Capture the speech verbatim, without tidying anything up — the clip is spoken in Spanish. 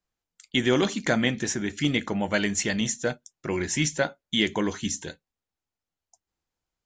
Ideológicamente se define como valencianista, progresista y ecologista.